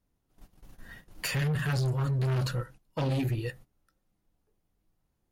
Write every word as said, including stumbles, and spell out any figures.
Ken has one daughter, Olivia.